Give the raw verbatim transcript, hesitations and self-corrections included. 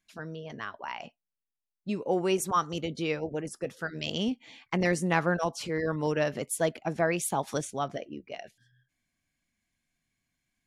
for me in that way. You always want me to do what is good for me. And there's never an ulterior motive. It's like a very selfless love that you give.